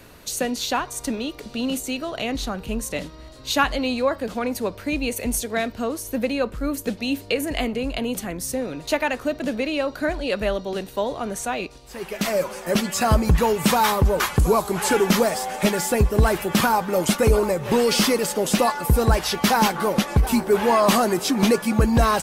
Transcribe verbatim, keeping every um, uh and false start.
sends shots to Meek, Beanie Sigel, and Sean Kingston. Shot in New York, according to a previous Instagram post, the video proves the beef isn't ending anytime soon. Check out a clip of the video currently available in full on the site. Take a L every time he go viral. Welcome to the West, and this ain't the life of Pablo. Stay on that bullshit, it's gonna start to feel like Chicago. Keep it one hundred, you Nicki Minaj.